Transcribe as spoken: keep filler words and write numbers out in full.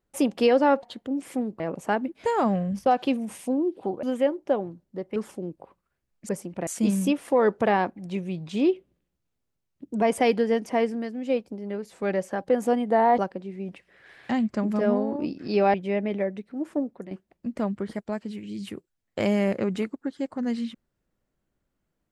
Sim, porque eu tava tipo um Funko, ela, sabe? Então, Só que o Funko é duzentão, depende do Funko. Tipo assim, pra... E sim. se for pra dividir, vai sair duzentos reais do mesmo jeito, entendeu? Se for essa pensando em dar placa de vídeo. Ah, então Então, vamos. e e eu acho que é melhor do que um Funko, né? Então, porque a placa de vídeo. É, eu digo porque quando a gente